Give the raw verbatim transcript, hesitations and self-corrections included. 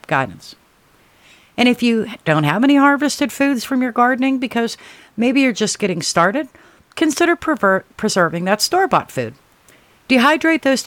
guidance. And if you don't have any harvested foods from your gardening because maybe you're just getting started, consider prever- preserving that store-bought food. Dehydrate those